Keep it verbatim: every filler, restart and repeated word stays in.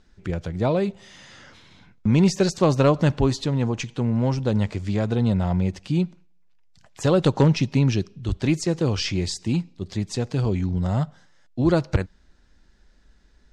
a tak ďalej. Ministerstvo a zdravotné poisťovne voči k tomu môžu dať nejaké vyjadrenie, námietky. Celé to končí tým, že do tridsiateho šiesteho do tridsiateho júna úrad pre